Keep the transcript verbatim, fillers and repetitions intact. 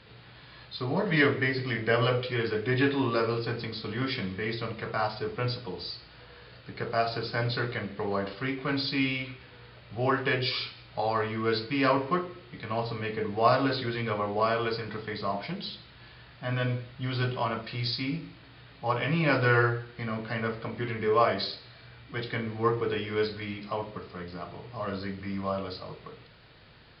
So what we have basically developed here is a digital level sensing solution based on capacitive principles. The capacitive sensor can provide frequency, voltage, or U S B output. You can also make it wireless using our wireless interface options, and then use it on a P C or any other you know kind of computing device which can work with a U S B output, for example, or a Zigbee wireless output.